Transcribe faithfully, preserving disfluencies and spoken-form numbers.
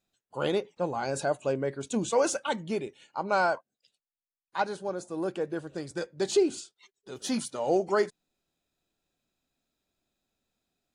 Granted, the Lions have playmakers too. So it's I get it. I'm not I just want us to look at different things. The, the Chiefs, the Chiefs, the old great